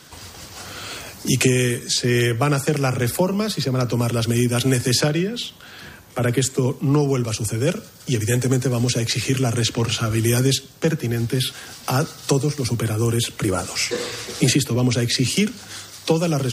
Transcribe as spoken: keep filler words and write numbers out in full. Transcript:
y que se van a hacer las reformas y se van a tomar las medidas necesarias para que esto no vuelva a suceder, y evidentemente vamos a exigir las responsabilidades pertinentes a todos los operadores privados. Insisto, vamos a exigir todas las responsabilidades